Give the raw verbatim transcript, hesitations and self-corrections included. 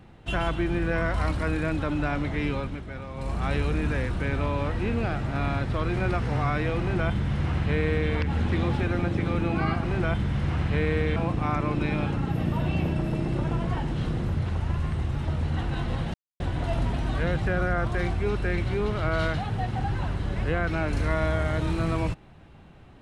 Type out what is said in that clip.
Sabi nila ang kanilang damdamin kay Yorme pero ayaw nila eh. Pero yun nga, uh, sorry na lang kung ayaw nila. Eh, sigaw sila na sigaw ng mga nila. Eh, araw na yun. Eh, sir, uh, thank you, thank you. Uh, ayan, nag, uh, ano na naman